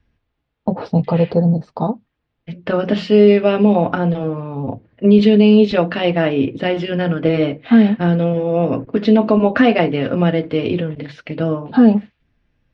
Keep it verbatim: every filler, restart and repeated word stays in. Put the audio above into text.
奥さん行かれてるんですか？えっと、私はもう、あの、にじゅうねん以上海外在住なので、はい。あの、うちの子も海外で生まれているんですけど、はい。